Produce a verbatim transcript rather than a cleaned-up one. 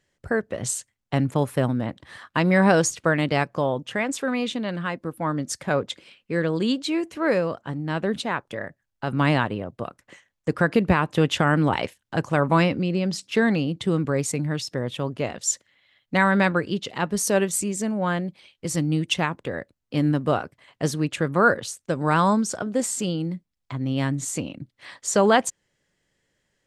purpose, and fulfillment. I'm your host, Bernadette Gold, transformation and high performance coach, here to lead you through another chapter of my audiobook, The Crooked Path to a Charmed Life, a clairvoyant medium's journey to embracing her spiritual gifts. Now remember, each episode of season one is a new chapter in the book as we traverse the realms of the seen and the unseen. So let's